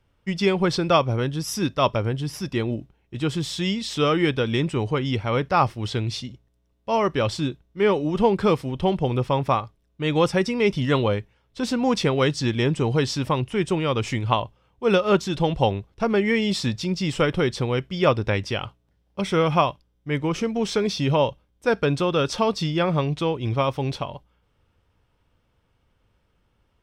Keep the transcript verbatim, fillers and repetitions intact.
区间会升到 百分之四 到 百分之四点五， 也就是十一、十二月的联准会议还会大幅升息。鲍尔表示，没有无痛克服通膨的方法。美国财经媒体认为，这是目前为止联准会释放最重要的讯号。为了遏制通膨，他们愿意使经济衰退成为必要的代价。二十二号，美国宣布升息后，在本周的超级央行周引发风潮。